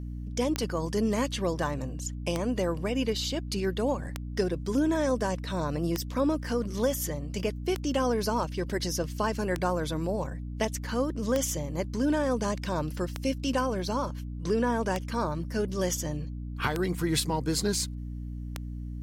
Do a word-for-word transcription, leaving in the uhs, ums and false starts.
Dentigold and natural diamonds. And they're ready to ship to your door. Go to Blue Nile dot com and use promo code LISTEN to get fifty dollars off your purchase of five hundred dollars or more. That's code LISTEN at Blue Nile dot com for fifty dollars off. Blue Nile dot com, code LISTEN. Hiring for your small business?